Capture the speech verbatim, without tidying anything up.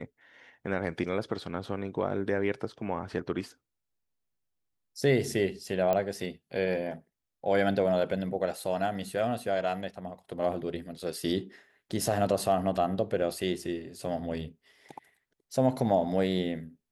En Argentina las personas son igual de abiertas como hacia el turista. Sí, sí, sí, la verdad que sí. Eh, obviamente, bueno, depende un poco de la zona. Mi ciudad es una ciudad grande, estamos acostumbrados al turismo, entonces sí, quizás en otras zonas no tanto, pero sí, sí, somos muy, somos como muy